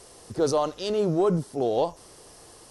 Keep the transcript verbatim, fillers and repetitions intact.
because on any wood floor,